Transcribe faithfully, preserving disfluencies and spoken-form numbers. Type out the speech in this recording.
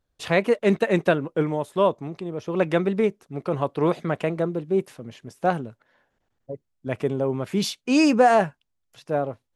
مش حاجه كده. انت انت الم- المواصلات ممكن يبقى شغلك جنب البيت، ممكن هتروح مكان جنب البيت فمش مستاهله. لكن لو مفيش ايه بقى، مش تعرف.